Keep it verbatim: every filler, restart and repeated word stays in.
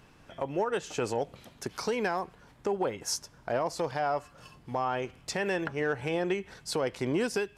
a mortise chisel to clean out the waste. I also have my tenon here handy so I can use it